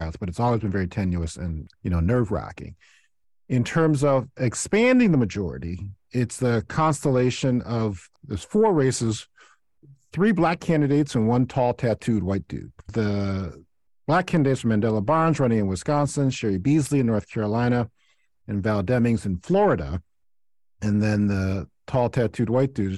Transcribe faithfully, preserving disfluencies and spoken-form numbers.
but it's always been very tenuous and, you know, nerve-wracking. In terms of expanding the majority, it's the constellation of, there's four races, three black candidates and one tall, tattooed white dude. The black candidates are Mandela Barnes running in Wisconsin, Sherry Beasley in North Carolina, and Val Demings in Florida. And then the tall, tattooed white dude